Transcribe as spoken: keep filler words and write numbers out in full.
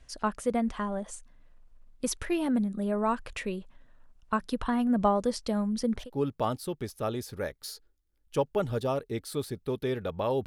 occidentalis, is preeminently a rock tree, occupying the baldest domes and कुल पाँच सौ पिસ્તાલીस racks, ચોપન હજાર એકસો સિત્તોતેર ડબ્બાઓ